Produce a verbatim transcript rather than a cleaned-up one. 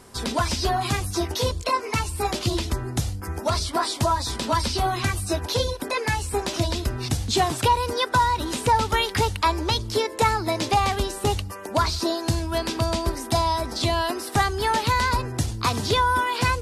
To wash your hands to keep them nice and clean. Wash, wash, wash, wash your hands to keep them nice and clean. Germs get in your body so very quick and make you dull and very sick. Washing removes the germs from your hand, and your